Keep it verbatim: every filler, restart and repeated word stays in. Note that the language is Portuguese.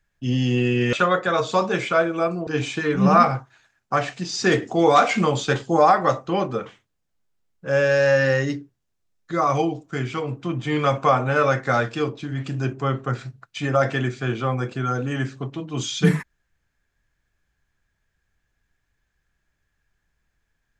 E achava que era só deixar ele lá no. Deixei Uhum. lá, acho que secou, acho não, secou a água toda. É, e agarrou o feijão tudinho na panela, cara, que eu tive que depois para tirar aquele feijão daquilo ali, ele ficou tudo seco.